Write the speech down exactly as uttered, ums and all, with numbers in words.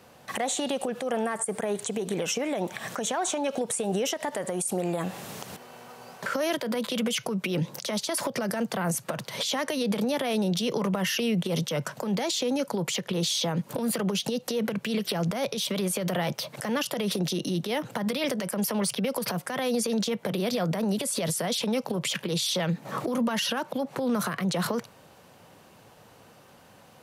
Расшири культуры нации проекте бегили жюлень, кожал шане клуб сендижа татата исмиллен. Хойр тада кирбич купи. Час-час хутлаган транспорт. Шага ядерне районенди урбаши югерджек. Кунда шене клубшик леща. Унзыр бушне тебір пилік ялда ишверез ядырать. Канаш тарихенди иге. Падрель тада комсомольский бек уславка районезенде перьер ялда нигес ярса шене клубшик леща. Урбашра клуб пулнаха анжахыл